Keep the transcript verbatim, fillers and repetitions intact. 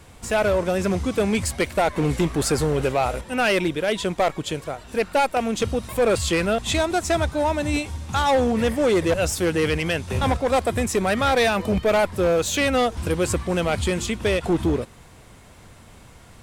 Seară organizăm un câte un mic spectacol în timpul sezonului de vară, în aer liber, aici în Parcul Central. Treptat am început fără scenă și am dat seama că oamenii au nevoie de astfel de evenimente. Am acordat atenție mai mare, am cumpărat uh, scenă, trebuie să punem accent și pe cultură.